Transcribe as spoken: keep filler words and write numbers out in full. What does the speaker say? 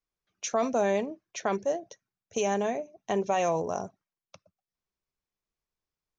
trombone, trumpet, piano, and viola.